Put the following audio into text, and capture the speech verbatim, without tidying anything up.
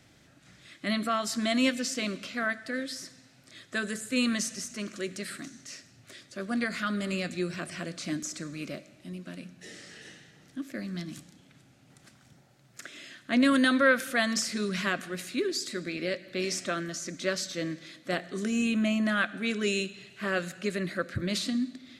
and involves many of the same characters, though the theme is distinctly different. So I wonder how many of you have had a chance to read it. Anybody? Not very many. I know a number of friends who have refused to read it based on the suggestion that Lee may not really have given her permission